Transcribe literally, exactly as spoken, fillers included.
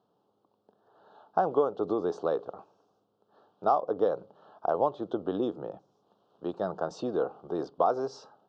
I'm going to do this later. Now again, I want you to believe me. We can consider these bases